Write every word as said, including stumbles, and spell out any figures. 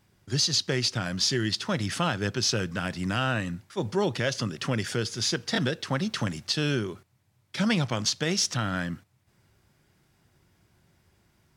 This is Spacetime Series twenty-five, Episode ninety-nine, for broadcast on the twenty-first of September twenty twenty-two. Coming up on Spacetime.